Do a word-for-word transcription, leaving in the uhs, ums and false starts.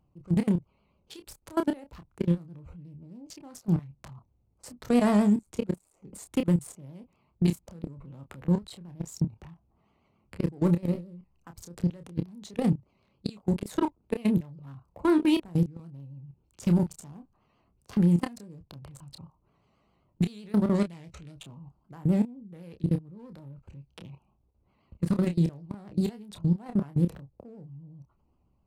이분은 힙스터들의 밥 딜런으로 불리는 싱어송라이터 스프레안 스티븐스, 스티븐스의 미스터리 오브 러브로 출발했습니다. 그리고 오늘 앞서 들려드린 한 줄은 이 곡이 수록된 영화 Call Me By Your Name 제목이자 참 인상적이었던 대사죠. 네 이름으로 날 불러줘. 나는 내 이름으로 널 부를게. 그래서 오늘 이 영화 이야기는 정말 많이 들었고 뭐